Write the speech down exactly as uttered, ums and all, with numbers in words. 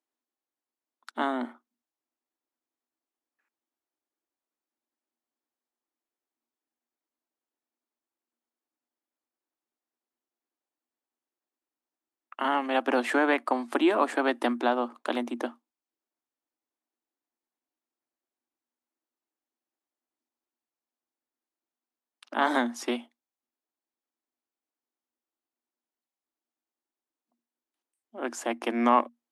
Ah. Ah, mira, pero ¿llueve con frío o llueve templado, calentito? Ajá, sí. O sea que no.